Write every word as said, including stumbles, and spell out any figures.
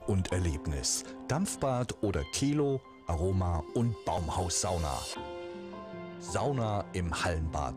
und Erlebnis. Dampfbad oder Kilo, Aroma und Baumhaussauna. Sauna im Hallenbad.